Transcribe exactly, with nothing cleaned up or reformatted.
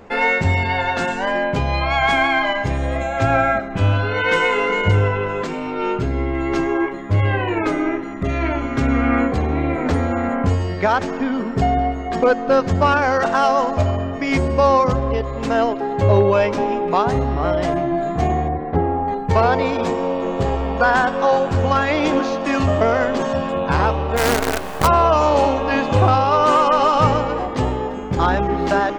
Got to put the fire out before it melts away my mind. Funny, that old flame still burns after all this time. I'm sad